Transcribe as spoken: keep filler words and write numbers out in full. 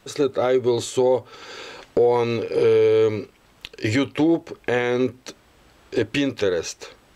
That I will saw on um, YouTube and uh, Pinterest.